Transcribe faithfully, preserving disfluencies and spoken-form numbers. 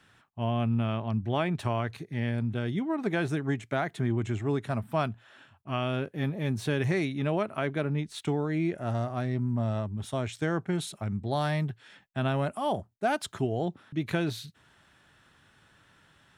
on uh, on Blind Talk, and uh, you were one of the guys that reached back to me, which was really kind of fun, uh, and and said, "Hey, you know what? I've got a neat story. Uh, I am a massage therapist. I'm blind," and I went, "Oh, that's cool," because